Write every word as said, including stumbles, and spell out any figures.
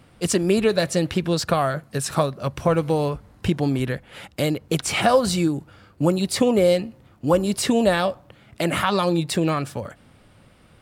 It's a meter that's in people's car. It's called a portable people meter. And it tells you when you tune in, when you tune out, and how long you tune on for.